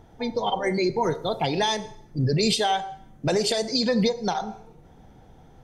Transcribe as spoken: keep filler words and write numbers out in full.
to our neighbors, no? Thailand, Indonesia, Malaysia, and even Vietnam,